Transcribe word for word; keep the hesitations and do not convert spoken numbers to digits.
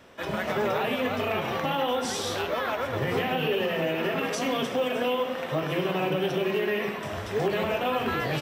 Ahí entrampados, señal de máximo esfuerzo, porque una maratón es lo que tiene, una maratón.